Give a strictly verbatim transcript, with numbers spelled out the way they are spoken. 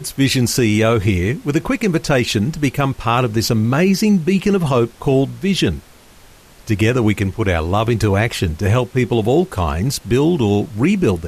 It's Vision C E O here with a quick invitation to become part of this amazing beacon of hope called Vision. Together we can put our love into action to help people of all kinds build or rebuild